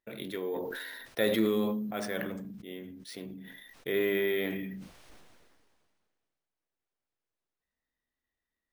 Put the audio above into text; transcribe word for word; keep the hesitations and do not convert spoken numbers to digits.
y yo te ayudo a hacerlo. Y sí. Eh,